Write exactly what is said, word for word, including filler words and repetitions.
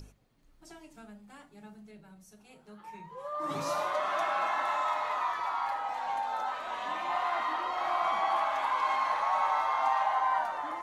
허정이 들어간다. 여러분들 마음속에 노크.